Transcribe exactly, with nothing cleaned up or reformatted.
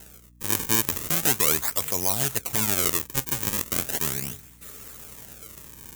This is a sampler voice of the live attenuated